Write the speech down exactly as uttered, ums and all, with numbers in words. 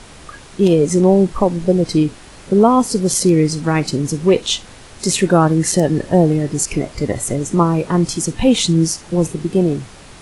is, in all probability, the last of the series of writings of which, disregarding certain earlier disconnected essays, my Anticipations was the beginning.